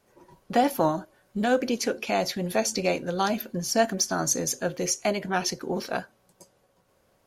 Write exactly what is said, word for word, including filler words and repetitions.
Therefore, nobody took care to investigate the life and circumstances of this enigmatic author.